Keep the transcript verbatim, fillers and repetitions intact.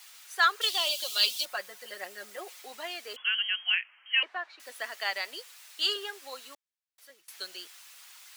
సాంప్రదాయక వైద్య పద్ధతుల రంగంలో ఉభయ దేశాల ద్వైపాక్షిక సహకారాన్ని ఈ ఎం ఓ యు ప్రోత్సహిస్తుంది.